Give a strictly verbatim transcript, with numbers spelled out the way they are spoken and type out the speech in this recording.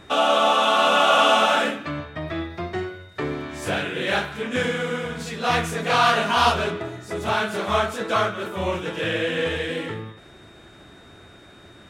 Saturday afternoon, she likes a garden hobbit. Sometimes her heart's a dart before the day.